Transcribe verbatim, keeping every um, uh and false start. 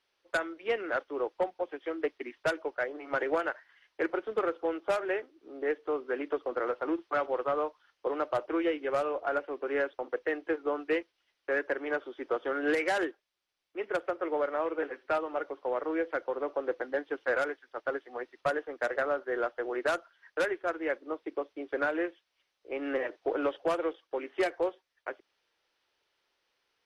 también, Arturo, con posesión de cristal, cocaína y marihuana. El presunto responsable de estos delitos contra la salud fue abordado por una patrulla y llevado a las autoridades competentes, donde se determina su situación legal. Mientras tanto, el gobernador del estado, Marcos Covarrubias, acordó con dependencias federales, estatales y municipales encargadas de la seguridad realizar diagnósticos quincenales en los cuadros policíacos, así